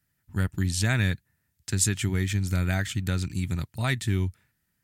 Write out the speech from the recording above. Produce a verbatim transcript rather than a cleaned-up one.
represent it to situations that it actually doesn't even apply to,